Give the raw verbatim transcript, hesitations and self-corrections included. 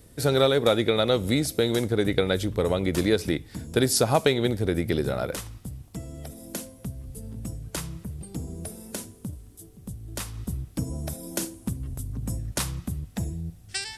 संग्रहालय प्राधिकरणाने वीस पेंग्विन खरेदी करण्याची परवानगी दिली असली तरी सहा पेंग्विन खरेदी केले जाणार आहेत.